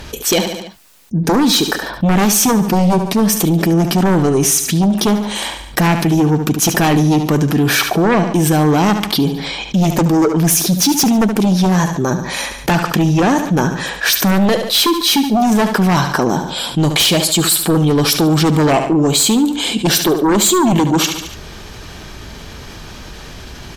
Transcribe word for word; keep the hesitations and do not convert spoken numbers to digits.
Дождик моросил по ее пестренькой лакированной спинке, капли его подтекали ей под брюшко и за лапки, и это было восхитительно приятно, так приятно, что она чуть-чуть не заквакала, но, к счастью, вспомнила, что уже была осень, и что осенью лягушки